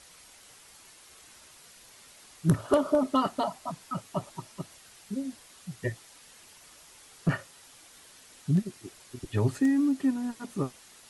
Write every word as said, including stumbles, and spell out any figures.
え、女性向けのやつ